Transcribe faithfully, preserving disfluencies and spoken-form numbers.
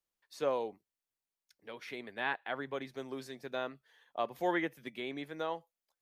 So no shame in that. Everybody's been losing to them. Uh, before we get to the game, even though,